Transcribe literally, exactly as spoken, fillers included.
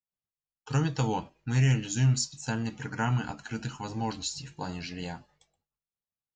Кроме того, мы реализуем специальные программы открытых возможностей в плане жилья.